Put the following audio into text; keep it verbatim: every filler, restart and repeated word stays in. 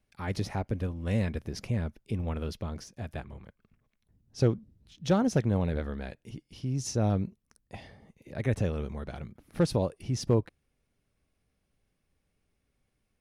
I just happened to land at this camp in one of those bunks at that moment. So John is like no one I've ever met. He, he's, um, I got to tell you a little bit more about him. First of all, he spoke